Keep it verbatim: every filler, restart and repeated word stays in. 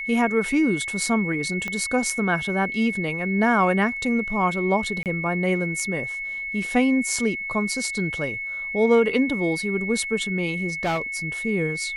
He had refused for some reason to discuss the matter that evening, and now, enacting the part allotted him by Nayland Smith, he feigned sleep consistently, although at intervals he would whisper to me his doubts and fears.